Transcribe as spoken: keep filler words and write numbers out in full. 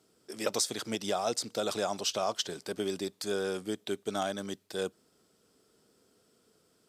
wird das vielleicht medial zum Teil ein bisschen anders dargestellt. Eben, weil dort äh, wird jemand einer mit äh,